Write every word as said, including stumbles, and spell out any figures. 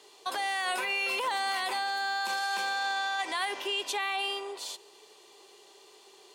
Very hurt, no key change.